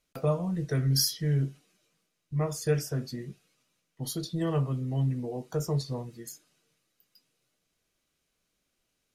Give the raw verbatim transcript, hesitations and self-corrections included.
La parole est à Monsieur Martial Saddier, pour soutenir l'amendement numéro quatre cent soixante-dix.